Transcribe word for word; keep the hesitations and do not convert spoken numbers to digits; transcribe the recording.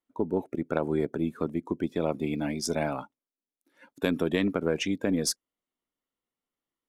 ako Boh pripravuje príchod vykupiteľa v dejinách Izraela. V tento deň prvé čítanie z